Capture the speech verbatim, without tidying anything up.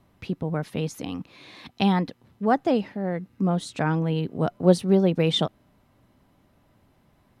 people were facing. And what they heard most strongly w- was really racial